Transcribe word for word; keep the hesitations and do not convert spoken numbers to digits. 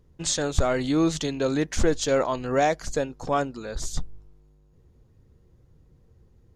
Dimensions are used in the literature on racks and quandles.